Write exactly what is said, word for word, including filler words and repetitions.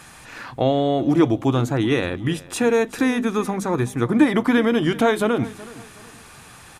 어, 우리가 못 보던 사이에 미첼의 트레이드도 성사가 됐습니다. 근데 이렇게 되면은 유타에서는